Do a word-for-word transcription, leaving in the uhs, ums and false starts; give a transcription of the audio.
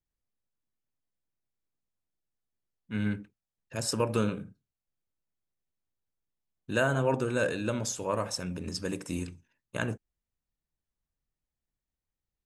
امم تحس برضه. لا انا برضه، لا، اللمه الصغيره احسن بالنسبه لي كتير يعني.